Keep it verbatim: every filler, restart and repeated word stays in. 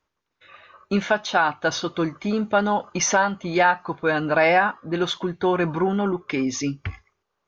In facciata, sotto il timpano, i santi Jacopo e Andrea dello scultore Bruno Lucchesi.